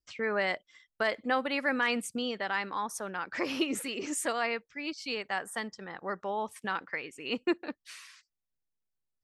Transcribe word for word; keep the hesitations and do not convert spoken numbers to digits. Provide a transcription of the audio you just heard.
through it, but nobody reminds me that I'm also not crazy. So I appreciate that sentiment. We're both not crazy.